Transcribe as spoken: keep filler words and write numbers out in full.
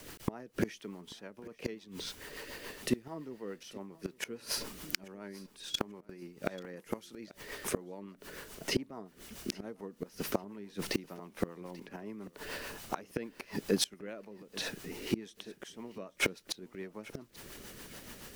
I had pushed him on several occasions to hand over some of the truth around some of the I R A atrocities. For one, T-Ban. I've worked with the families of T-Ban for a long time, and I think it's regrettable that he has took some of that truth to the grave with him.